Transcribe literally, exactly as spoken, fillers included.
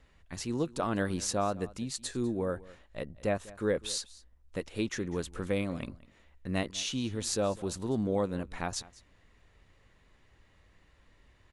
As he looked on her, he saw that these two were at death grips, that hatred was prevailing, and that she herself was little more than a passive